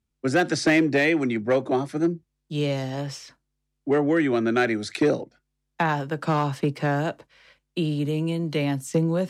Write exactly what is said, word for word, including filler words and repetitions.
Was that the same day when you broke off with him? Yes. Where were you on the night he was killed? At the coffee cup, eating and dancing with